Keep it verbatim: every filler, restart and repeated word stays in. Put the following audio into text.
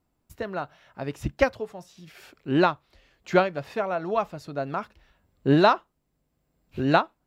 système-là, avec ces quatre offensifs-là, tu arrives à faire la loi face au Danemark, là, là,